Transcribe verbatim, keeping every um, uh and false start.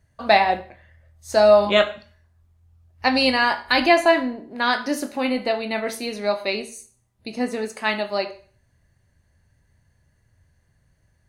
bad. So, yep. I mean, uh, I guess I'm not disappointed that we never see his real face, because it was kind of like,